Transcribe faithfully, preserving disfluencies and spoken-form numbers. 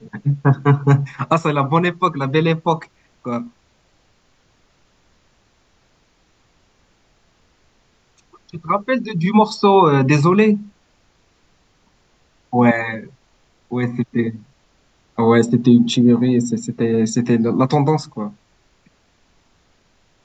Ah, c'est la bonne époque, la belle époque, quoi. Tu te rappelles de- du morceau euh, Désolé? Ouais, ouais, c'était, ouais, c'était une tuerie, c'est- c'était, c'était la la tendance, quoi.